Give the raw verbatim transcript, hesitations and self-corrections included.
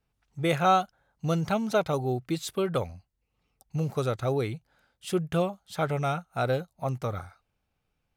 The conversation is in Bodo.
बेहा मोनथाम जाथावगौ पिट्सफोर दं, मुंख'जाथावयै शुद्ध, साधना आरो अंतरा।